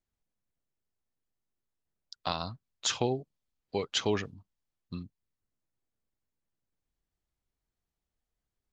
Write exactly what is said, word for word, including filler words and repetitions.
啊，抽，我抽什么？嗯